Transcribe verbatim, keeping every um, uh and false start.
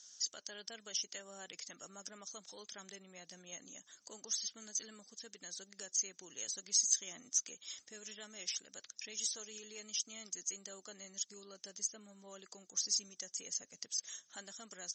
პატარა დარბაზში ტევა არ იქნება, მაგრამ ახლა მხოლოდ რამდენიმე ადამიანია. კონკურსის მონაწილე მოხუცებიდან ზოგი გაციებულია, ზოგი სიცხიანიც კი. ბევრი რამე ეშლებათ. რეჟისორი ილია ნიშნიანიძე წინ და უკან ენერგიულად დადის და მომავალი კონკურსის იმიტაციას აკეთებს. ხანდახან ბრას